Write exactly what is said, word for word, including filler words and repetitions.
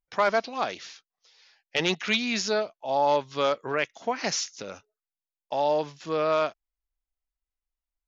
private life, an increase of uh, requests of uh,